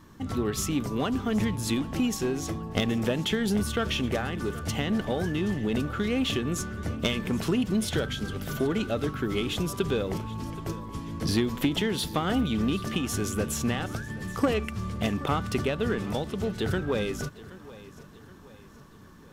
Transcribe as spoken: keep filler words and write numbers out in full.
You'll receive one hundred Zoot pieces, an inventor's instruction guide with ten all-new winning creations, and complete instructions with forty other creations to build. Zoot features five unique pieces that snap, click, and pop together in multiple different ways.